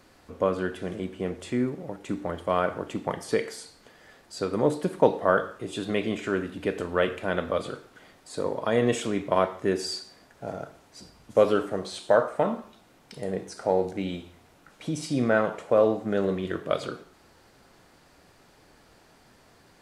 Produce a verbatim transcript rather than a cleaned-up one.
buzzer to an A P M two or two point five or two point six. So the most difficult part is just making sure that you get the right kind of buzzer. So I initially bought this uh, buzzer from SparkFun, and it's called the P C Mount twelve millimeter buzzer.